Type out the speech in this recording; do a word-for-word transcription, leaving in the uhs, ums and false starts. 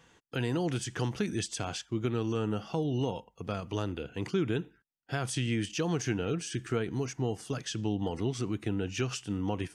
And in order to complete this task, we're going to learn a whole lot about Blender, including how to use geometry nodes to create much more flexible models that we can adjust and modify